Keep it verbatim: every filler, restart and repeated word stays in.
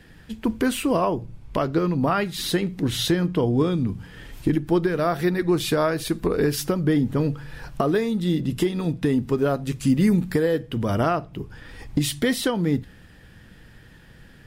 do pessoal, pagando mais de cem por cento ao ano, que ele poderá renegociar esse, esse também. Então, além de, de quem não tem, poderá adquirir um crédito barato, especialmente